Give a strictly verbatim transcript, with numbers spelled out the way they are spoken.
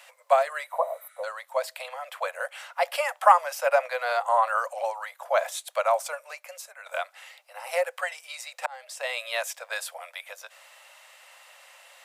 By request. A request came on Twitter. I can't promise that I'm going to honor all requests, but I'll certainly consider them. And I had a pretty easy time saying yes to this one because it...